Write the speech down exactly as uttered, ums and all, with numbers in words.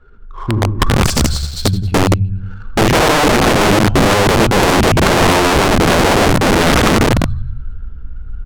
who processed to the king.